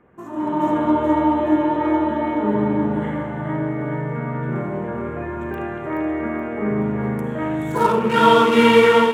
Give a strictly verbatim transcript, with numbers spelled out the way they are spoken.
성령이